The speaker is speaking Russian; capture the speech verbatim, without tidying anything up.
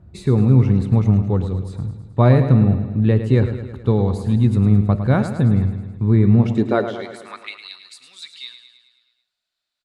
все, мы уже не сможем им пользоваться. Поэтому для тех, кто следит за моими подкастами, вы можете также их смотреть.